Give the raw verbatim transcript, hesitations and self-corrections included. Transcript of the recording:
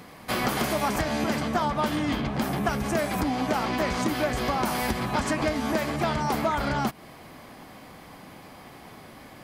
Toda sempre estava ali, tan segura de si mesma, a seguir de cara a barra.